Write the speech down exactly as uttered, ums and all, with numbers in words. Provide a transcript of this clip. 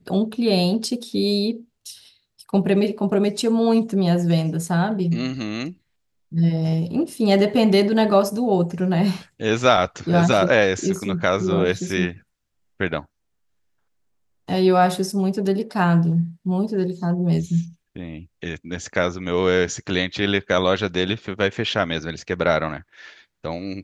um cliente que, que comprome- comprometia muito minhas vendas, sabe? Uhum. É, enfim, é depender do negócio do outro, né? Exato, Eu acho exato. É, esse, no isso, eu caso, acho isso, esse. Perdão. é, eu acho isso muito delicado, muito delicado mesmo. Sim. E nesse caso, meu, esse cliente, ele, a loja dele fe- vai fechar mesmo, eles quebraram, né? Então,